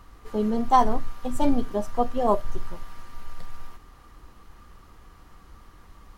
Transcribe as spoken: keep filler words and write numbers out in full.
fue inventado es el microscopio óptico.